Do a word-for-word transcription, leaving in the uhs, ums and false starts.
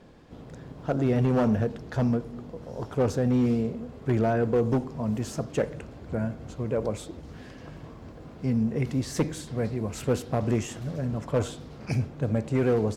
Hardly anyone had come across any reliable book on this subject. Uh, so that was in eighty-six when it was first published, and of course the material was